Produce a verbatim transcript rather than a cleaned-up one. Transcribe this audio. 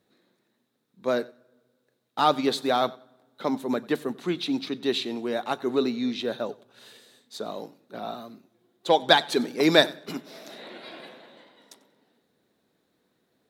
But obviously, I come from a different preaching tradition where I could really use your help. So, um, talk back to me. Amen.